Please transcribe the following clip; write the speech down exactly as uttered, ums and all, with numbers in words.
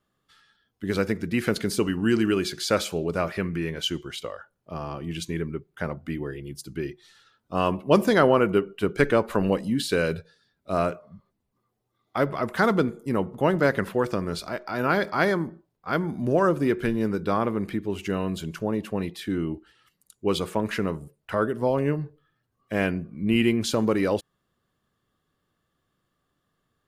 because I think the defense can still be really, really successful without him being a superstar. Uh, you just need him to kind of be where he needs to be. Um, one thing I wanted to, to pick up from what you said, uh, I've, I've kind of been, you know, going back and forth on this. I, and I, I am, I'm more of the opinion that Donovan Peoples-Jones in twenty twenty-two was a function of target volume and needing somebody else